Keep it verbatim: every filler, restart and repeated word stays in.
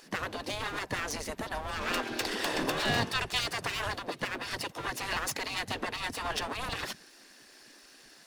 تعددية وتعزيز تنوعها. تركيا تتعهد بتعبئة قوتها العسكرية البرية والجوية